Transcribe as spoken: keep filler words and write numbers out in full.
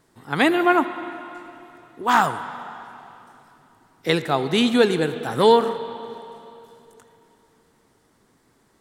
Amén, hermano. ¡Wow! El caudillo, el libertador,